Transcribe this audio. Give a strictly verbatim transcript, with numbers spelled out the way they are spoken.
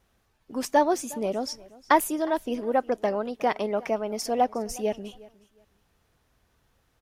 Gustavo Cisneros ha sido una figura protagónica en lo que a Venezuela concierne.